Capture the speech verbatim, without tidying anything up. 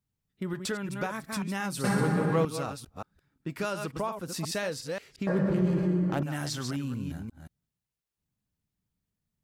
He returned back to Nazareth when he rose up, because the prophecy says he would be a Nazarene.